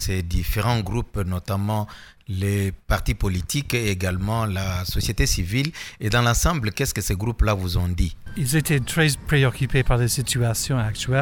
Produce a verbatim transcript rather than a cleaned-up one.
ces différents groupes, notamment les partis politiques et également la société civile. Et dans l'ensemble, qu'est-ce que ces groupes-là vous ont dit? Ils étaient très préoccupés par la situation actuelle.